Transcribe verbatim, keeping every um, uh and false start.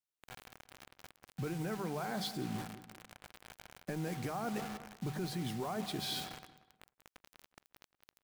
But it never lasted. And that God, because he's righteous,